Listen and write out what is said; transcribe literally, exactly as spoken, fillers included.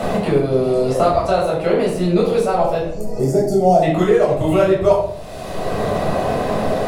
que ça appartient à Steph Curry, mais c'est une autre salle en fait. Exactement, elle est collée, alors on peut ouvrir les portes.